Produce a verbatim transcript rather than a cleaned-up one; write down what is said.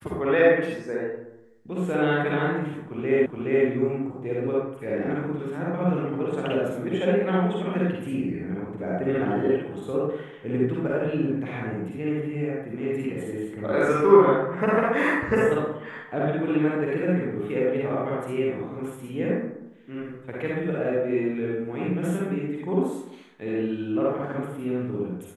في الكلية مش ازاي. بص انا كان عندي في الكليه الكليه اليوم كنت يا دوبك يعني انا كنت ساعات بحضر المحاضرات ساعات لا، بس ما اكذبش عليك انا ما كنتش بحضر كتير، يعني انا كنت بعتمد على الكورسات اللي بتبقى قبل الامتحانات، دي هي دي هي دي الاساس كان يا بالنسبه لي. زتونة. بالظبط. قبل كل ماده كده كان بيبقى في قبلها اربع ايام او خمس ايام، مم. فكان بيبقى المعيد مثلا بيدي كورس الاربع خمس ايام دول.